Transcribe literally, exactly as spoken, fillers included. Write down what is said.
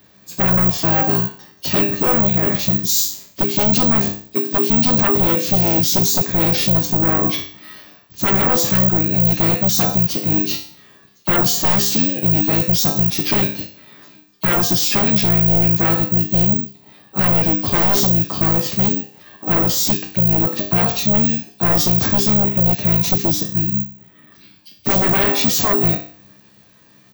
For my father, keep your inheritance, the kingdom of the kingdom prepared for you since the creation of the world. For I was hungry, and you gave me something to eat. I was thirsty, and you gave me something to drink. I was a stranger, and you invited me in. I needed clothes, and you clothed me. I was sick, and you looked after me. I was in prison, and you came to visit me. Then the righteous will